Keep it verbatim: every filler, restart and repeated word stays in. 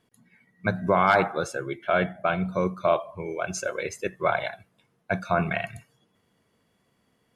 McBride was a retired bunco cop who once arrested Ryan, a con man.